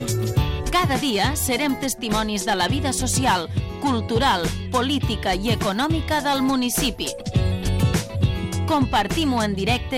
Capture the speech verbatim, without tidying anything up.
Cada dia serem testimonis de la vida social, cultural, política i econòmica del municipi. Compartim-ho en directe